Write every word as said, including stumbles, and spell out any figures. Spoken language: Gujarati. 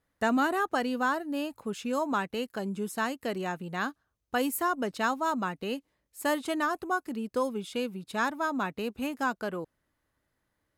તમારા પરિવારને ખુશીઓ માટે કંજુસાઈ કર્યા વિના પૈસા બચાવવા માટે સર્જનાત્મક રીતો વિશે વિચારવા માટે ભેગા કરો.